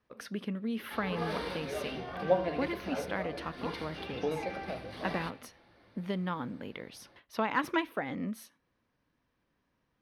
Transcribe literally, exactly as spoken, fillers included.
we can reframe what they see. What if we started talking to our kids about the non-leaders? So I asked my friends